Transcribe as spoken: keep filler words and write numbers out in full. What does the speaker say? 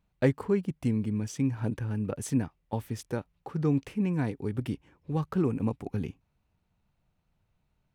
ꯑꯩꯈꯣꯏꯒꯤ ꯇꯤꯝꯒꯤ ꯃꯁꯤꯡ ꯍꯟꯊꯍꯟꯕ ꯑꯁꯤꯅ ꯑꯣꯐꯤꯁꯇ ꯈꯨꯗꯣꯡꯊꯤꯅꯤꯡꯉꯥꯏ ꯑꯣꯏꯕꯒꯤ ꯋꯥꯈꯜꯂꯣꯟ ꯑꯃ ꯄꯣꯛꯍꯜꯂꯤ꯫